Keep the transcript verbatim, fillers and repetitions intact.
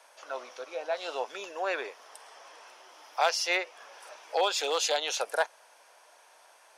Una auditoría del año dos mil nueve, hace once o doce años atrás.